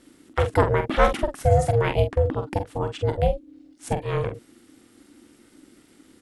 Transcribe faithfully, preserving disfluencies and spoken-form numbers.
I've got my patchwork furs in my apron pocket, fortunately, said Anne.